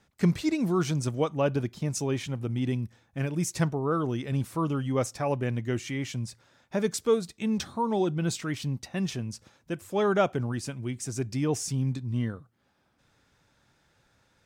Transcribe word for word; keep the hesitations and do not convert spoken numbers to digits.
Competing versions of what led to the cancellation of the meeting and at least temporarily any further U S Taliban negotiations have exposed internal administration tensions that flared up in recent weeks as a deal seemed near.